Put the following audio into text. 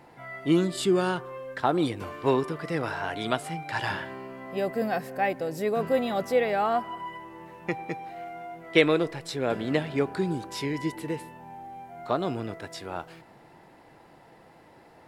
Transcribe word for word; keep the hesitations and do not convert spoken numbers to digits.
飲酒は神への冒涜ではありませんから。欲が深いと地獄に落ちるよ。獣たちは皆欲に忠実です。かの者たちは